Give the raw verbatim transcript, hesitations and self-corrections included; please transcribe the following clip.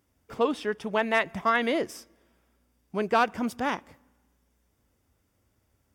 closer to when that time is, when God comes back.